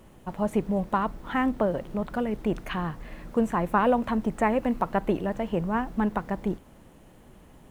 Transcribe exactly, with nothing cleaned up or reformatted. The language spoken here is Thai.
พอสิบโมงปั๊บห้างเปิดรถก็เลยติดค่ะคุณสายฟ้าลองทำจิตใจให้เป็นปกติแล้วจะเห็นว่ามันปกติ